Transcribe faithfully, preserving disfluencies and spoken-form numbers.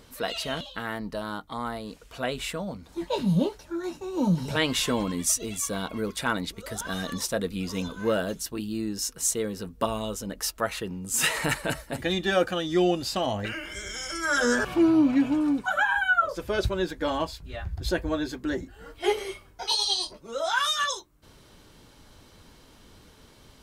Fletcher, and uh, I play Sean. Playing Sean is, is uh, a real challenge because uh, instead of using words, we use a series of bars and expressions. Can you do a kind of yawn sigh? The first one is a gasp, yeah. The second one is a bleat.